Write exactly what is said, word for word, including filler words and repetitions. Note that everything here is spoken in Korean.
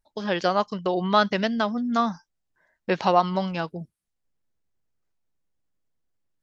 먹고 살잖아? 그럼 너 엄마한테 맨날 혼나. 왜 밥 안 먹냐고.